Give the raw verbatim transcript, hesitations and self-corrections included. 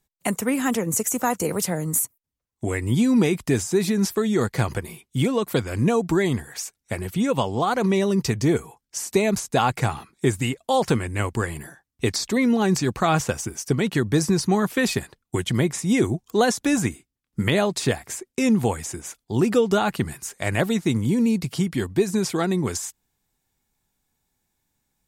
and three sixty-five day returns. When you make decisions for your company, you look for the no-brainers. And if you have a lot of mailing to do, Stamps dot com is the ultimate no-brainer. It streamlines your processes to make your business more efficient, which makes you less busy. Mail checks, invoices, legal documents, and everything you need to keep your business running with